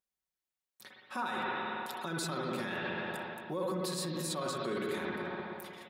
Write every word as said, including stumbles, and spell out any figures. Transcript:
Hi, I'm Simon Cann. Welcome to Synthesizer Bootcamp.